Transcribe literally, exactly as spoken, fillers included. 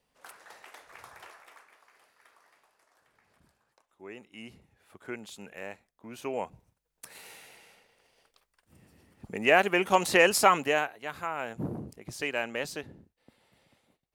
Gå ind i forkyndelsen af Guds ord. Men hjertelig velkommen til alle sammen. Jeg, jeg, har, jeg kan se, der er en masse